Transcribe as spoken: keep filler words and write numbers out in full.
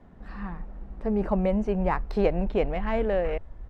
ค่ะถ้ามีคอมเมนต์จริงอยากเขียนเขียนไว้ให้เลย